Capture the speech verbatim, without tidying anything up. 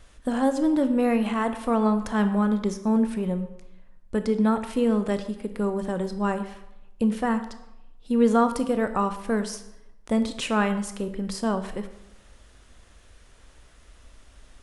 The husband of Mary had for a long time wanted his own freedom, but did not feel that he could go without his wife. In fact, he resolved to get her off first, then to try and escape himself if